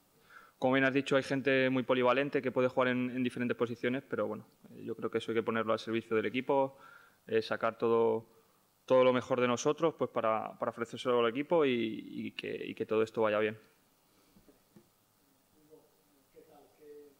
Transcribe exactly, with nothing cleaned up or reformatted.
Como bien has dicho, hay gente muy polivalente que puede jugar en, en diferentes posiciones, pero bueno, yo creo que eso hay que ponerlo al servicio del equipo, eh, sacar todo, todo lo mejor de nosotros pues para, para ofrecérselo al equipo y, y, que, y que todo esto vaya bien. ¿Qué tal? ¿Qué,